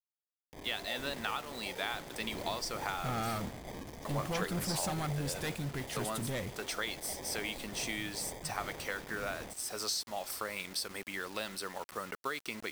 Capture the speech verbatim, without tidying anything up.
Yeah, and then not only that, but then you also have... Um, important for someone who's the, taking pictures the ones, today. The traits. So you can choose to have a character that has a small frame, so maybe your limbs are more prone to breaking, but